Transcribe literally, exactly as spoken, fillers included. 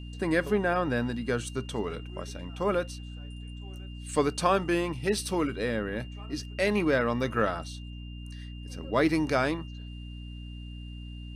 thing every now and then that he goes to the toilet by saying toilets. For the time being, his toilet area is anywhere on the grass. It's a waiting game.